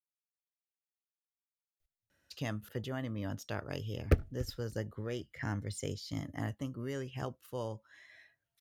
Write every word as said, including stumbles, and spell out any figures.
Kim, for joining me on Start Right Here. This was a great conversation, and I think really helpful